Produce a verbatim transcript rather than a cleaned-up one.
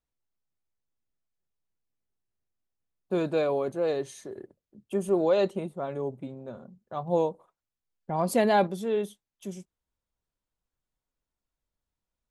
对对，我这也是，就是我也挺喜欢溜冰的。然后，然后现在不是就是